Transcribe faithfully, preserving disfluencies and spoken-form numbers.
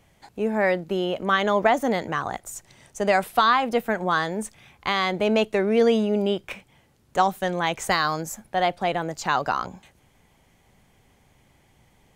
You heard the Meinl resonant mallets. So there are five different ones, and they make the really unique dolphin-like sounds that I played on the chow gong.